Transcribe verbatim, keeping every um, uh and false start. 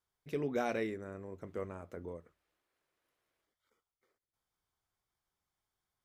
Que lugar aí na- no campeonato agora?